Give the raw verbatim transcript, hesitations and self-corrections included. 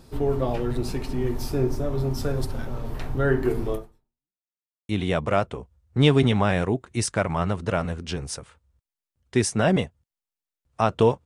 four dollars and sixty-eight cents. That was in sales to have. Very good month. Илья брату, не вынимая рук из карманов драных джинсов. Ты с нами? А то,